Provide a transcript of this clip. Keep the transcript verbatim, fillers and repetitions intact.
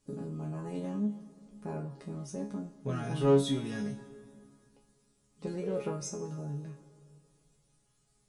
la hermana de ella, ¿no? Para los que no sepan. Bueno, es Rose Giuliani. Yo digo Rosa por joderla.